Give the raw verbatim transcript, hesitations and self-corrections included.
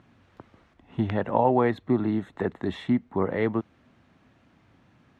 He had always believed that the sheep were able